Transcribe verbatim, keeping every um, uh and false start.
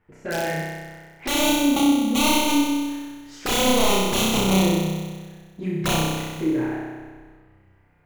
said, hey, wrong, stroll on, you don't do that.